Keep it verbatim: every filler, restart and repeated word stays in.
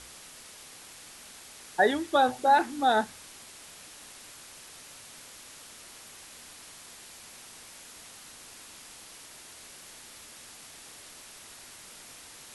¡Hay un fantasma!